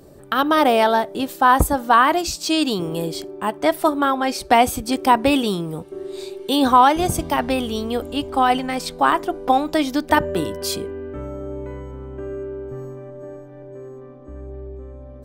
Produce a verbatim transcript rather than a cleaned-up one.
amarela e faça várias tirinhas até formar uma espécie de cabelinho. Enrole esse cabelinho e cole nas quatro pontas do tapete.